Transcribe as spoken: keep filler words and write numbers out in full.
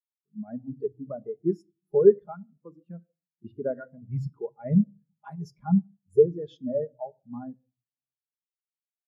mein Hund, der Kuban, der ist voll krankenversichert, ich gehe da gar kein Risiko ein, weil es kann sehr, sehr schnell auch mal